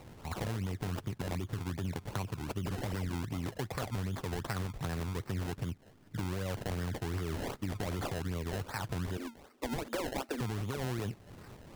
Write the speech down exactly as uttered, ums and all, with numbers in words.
How do we make ends meet then because we didn't get comfortable? We've been having the, the oh crap moments of retirement planning where things will can derail financially. These why this all, you know, it all happens. And I'm like, no, so there's literally an